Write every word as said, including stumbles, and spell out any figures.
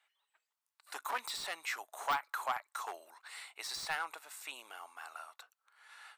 The quintessential quack quack call is the sound of a female mallard.